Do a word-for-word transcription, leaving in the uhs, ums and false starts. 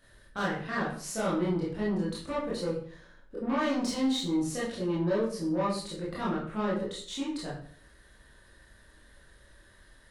I have some independent property, but my intention in settling in Milton was to become a private tutor.